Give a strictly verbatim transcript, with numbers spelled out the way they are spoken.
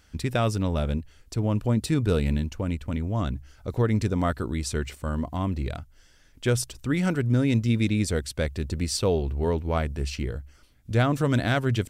in two thousand eleven to one point two billion dollars in twenty twenty-one, according to the market research firm Omdia. Just three hundred million D V Ds are expected to be sold worldwide this year, down from an average of